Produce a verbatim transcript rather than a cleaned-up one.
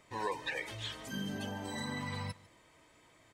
rotates.